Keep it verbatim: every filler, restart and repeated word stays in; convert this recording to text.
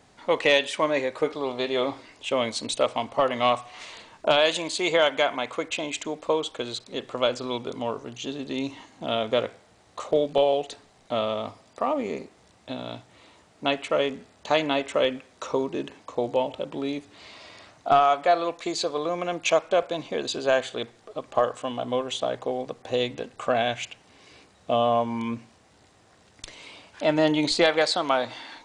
Okay, I just want to make a quick little video showing some stuff on parting off. Uh, as you can see here, I've got my quick change tool post because it provides a little bit more rigidity. Uh, I've got a cobalt, uh, probably uh, nitride, tinitride coated cobalt, I believe. Uh, I've got a little piece of aluminum chucked up in here. This is actually a part from my motorcycle, the peg that crashed. Um, and then you can see I've got some of my